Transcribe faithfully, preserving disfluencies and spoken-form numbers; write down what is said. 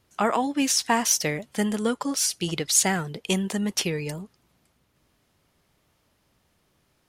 are always faster than the local speed of sound in the material.